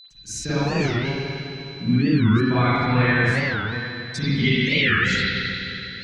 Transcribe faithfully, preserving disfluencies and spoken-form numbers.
So, we root our players to get theirs.